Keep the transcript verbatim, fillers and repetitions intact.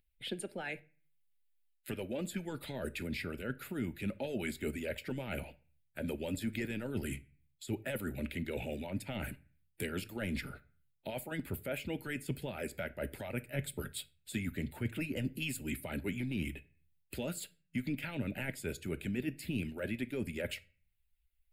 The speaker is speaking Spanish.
Restrictions apply. For the ones who work hard to ensure their crew can always go the extra mile, and the ones who get in early so everyone can go home on time, there's Grainger, offering professional-grade supplies backed by product experts so you can quickly and easily find what you need. Plus, you can count on access to a committed team ready to go the extra